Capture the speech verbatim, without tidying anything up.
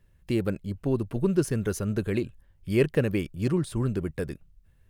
வந்தியத்தேவன் இப்போது புகுந்து சென்ற சந்துகளில் ஏற்கனவே இருள் சூழ்ந்து விட்டது.